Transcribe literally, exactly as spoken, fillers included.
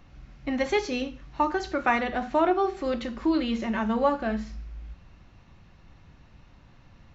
In the city, hawkers provided affordable food to coolies and other workers.